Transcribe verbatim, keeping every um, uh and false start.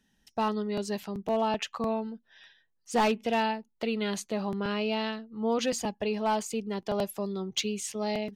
s pánom Jozefom Poláčkom. Zajtra, trinásteho mája, môže sa prihlásiť na telefónnom čísle